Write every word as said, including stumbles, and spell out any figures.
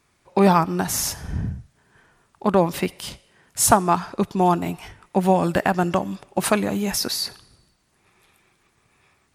och Johannes. Och de fick samma uppmaning och valde även dem att följa Jesus.